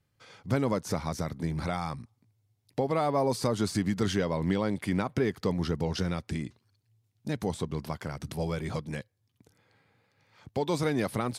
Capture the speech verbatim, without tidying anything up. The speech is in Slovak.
venovať sa hazardným hrám. Povrávalo sa, že si vydržiaval milenky napriek tomu, že bol ženatý. Nepôsobil dvakrát dôveryhodne. Podozrenia Francouzov